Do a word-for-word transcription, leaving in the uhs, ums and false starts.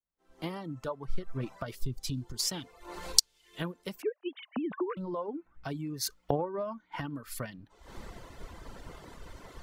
and double hit rate by fifteen percent. And if your H P is going low, I use Aura Hammer Friend.